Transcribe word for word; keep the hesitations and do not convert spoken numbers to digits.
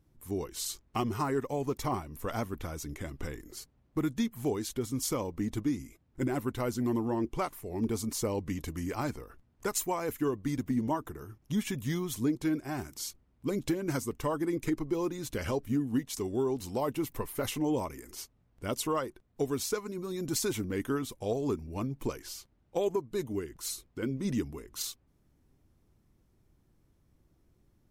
Voice. I'm hired all the time for advertising campaigns. But a deep voice doesn't sell B two B, and advertising on the wrong platform doesn't sell B two B either. That's why if you're a B two B marketer, you should use LinkedIn Ads. LinkedIn has the targeting capabilities to help you reach the world's largest professional audience. That's right, over seventy million decision makers all in one place. All the big wigs and medium wigs.